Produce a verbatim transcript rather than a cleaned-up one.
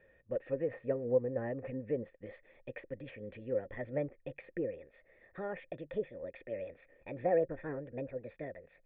But for this young woman, I am convinced this expedition to Europe has meant experience, harsh educational experience, and very profound mental disturbance.